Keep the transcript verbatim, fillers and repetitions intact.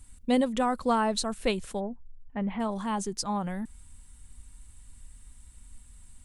Men of dark lives are faithful, and hell has its honor.